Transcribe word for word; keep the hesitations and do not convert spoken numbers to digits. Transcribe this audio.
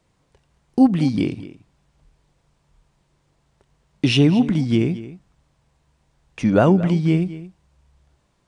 Oublier. J'ai oublié. Tu as oublié.